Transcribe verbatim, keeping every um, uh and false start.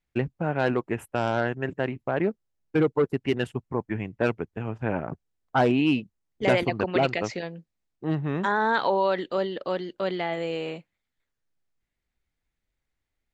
les paga lo que está en el tarifario, pero porque tiene sus propios intérpretes, o sea, ahí La ya de la son de planta. comunicación. Ujú. Ah, o, o, o, o la de